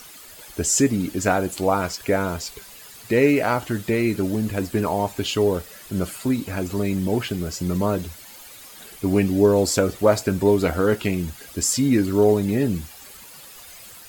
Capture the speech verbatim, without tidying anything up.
The city is at its last gasp. Day after day the wind has been off the shore, and the fleet has lain motionless in the mud. The wind whirls southwest and blows a hurricane. The sea is rolling in.